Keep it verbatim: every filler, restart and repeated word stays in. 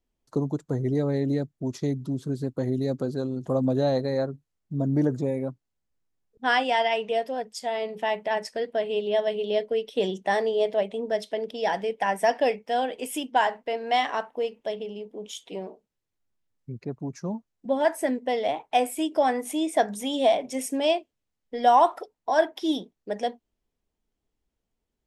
करूँ कुछ पहेलियां वहेलियां पूछे एक दूसरे से, पहेलियां पजल, थोड़ा मजा आएगा यार, मन भी लग जाएगा। हाँ यार, आइडिया तो अच्छा है। इनफैक्ट आजकल पहेलिया वहेलिया कोई खेलता नहीं है, तो आई थिंक बचपन की यादें ताजा करता है। और इसी बात पे मैं आपको एक पहेली पूछती हूँ। ठीक है, पूछो। बहुत सिंपल है। ऐसी कौन सी सब्जी है जिसमें लॉक और की, मतलब